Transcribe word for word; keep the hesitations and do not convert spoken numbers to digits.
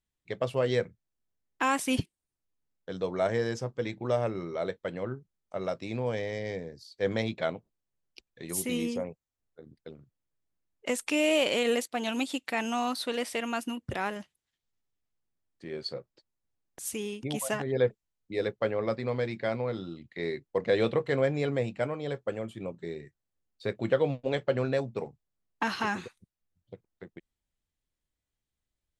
¿Qué pasó ayer? Ah, sí. El doblaje de esas películas al, al español, al latino, es, es mexicano. Ellos Sí. utilizan el, el- Es que el español mexicano suele ser más neutral. sí, exacto. Sí, Y bueno, quizá. y el, y el español latinoamericano, el que, porque hay otros que no es ni el mexicano ni el español, sino que se escucha como un español neutro. Se escucha, Ajá. se escucha